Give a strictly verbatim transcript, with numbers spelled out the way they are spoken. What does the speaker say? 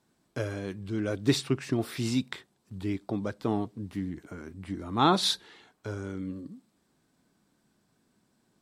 euh, de la destruction physique des combattants du, euh, du Hamas, euh,